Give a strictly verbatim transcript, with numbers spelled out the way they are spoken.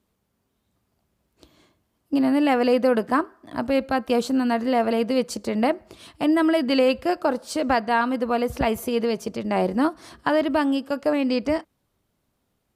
ഇങ്ങനെ ഒന്ന് ലെവൽ ചെയ്ത് കൊടുക്കാം. അപ്പോൾ ഇപ്പോൾ അത്യാവശ്യം നന്നായിട്ട് ലെവൽ ചെയ്ത് വെച്ചിട്ടുണ്ട്. ഇനി നമ്മൾ ഇതിലേക്ക് കുറച്ച് ബദാം ഇതുപോലെ സ്ലൈസ് ചെയ്ത് വെച്ചിട്ടുണ്ടായിരുന്നു. അതൊരു ഭംഗിക്കൊക്കെ വേണ്ടിയിട്ട്